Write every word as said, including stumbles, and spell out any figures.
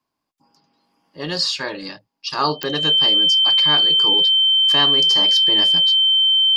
In Australia, child benefit payments are currently called Family Tax Benefit.